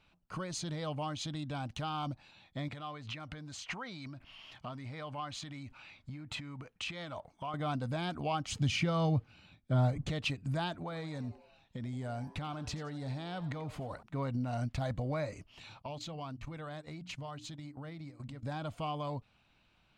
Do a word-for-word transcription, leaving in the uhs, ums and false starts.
Chris at Hail Varsity dot com, and can always jump in the stream on the Hail Varsity YouTube channel. Log on to that, watch the show, uh, catch it that way, and any uh, commentary you have, go for it. Go ahead and uh, type away. Also on Twitter at H Varsity Radio. Give that a follow.